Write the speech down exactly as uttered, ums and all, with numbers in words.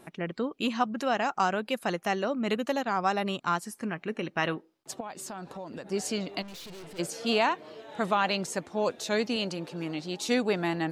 మాట్లాడుతూ ఈ హబ్ ద్వారా ఆరోగ్య ఫలితాల్లో మెరుగుదల రావాలని ఆశిస్తున్నట్లు తెలిపారు. It's why it's so important that this initiative is here, providing support to the Indian community, to women and